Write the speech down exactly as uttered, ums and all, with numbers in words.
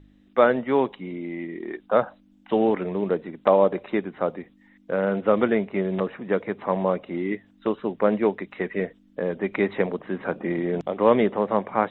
banjo ki ta zo ringlung da ji tawa de ke de sa de zambeling ki no shu ja ke changma ki so so banjo ki ke phe de ke chen bu zi sa de ando mi to sang pa